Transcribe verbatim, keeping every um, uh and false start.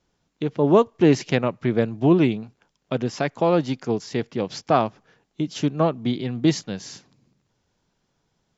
If a workplace cannot prevent bullying or the psychological safety of staff, it should not be in business.